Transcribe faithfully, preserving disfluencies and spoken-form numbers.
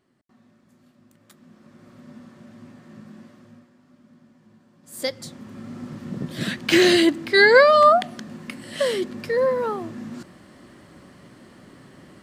Sit. Good girl. Good girl.